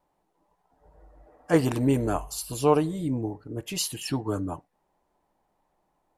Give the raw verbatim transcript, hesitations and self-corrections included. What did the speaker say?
Agelmim-a, s tẓuri i yemmug, mačči s tsugama.